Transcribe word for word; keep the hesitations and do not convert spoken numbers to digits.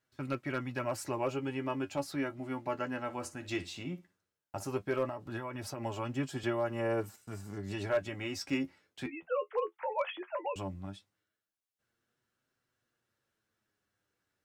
pewna piramida Maslowa, że my nie mamy czasu, jak mówią badania, na własne dzieci, a co dopiero na działanie w samorządzie, czy działanie w, w gdzieś Radzie Miejskiej, czy idea polska właśnie samorządność.